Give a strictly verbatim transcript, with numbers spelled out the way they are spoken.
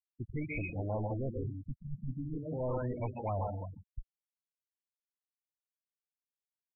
to teach along the river, the glory of wildlife.